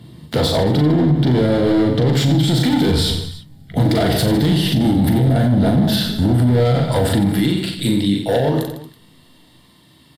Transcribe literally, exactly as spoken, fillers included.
das Auto der Deutschen liebstes Kind ist. Und gleichzeitig leben wir in einem Land, wo wir auf dem Weg in die All